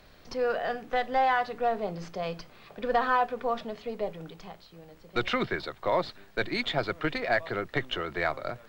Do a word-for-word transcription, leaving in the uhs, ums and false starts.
To um, that lay out at Grove End Estate, but with a higher proportion of three-bedroom detached units. The truth is, of course, that each has a pretty accurate picture of the other,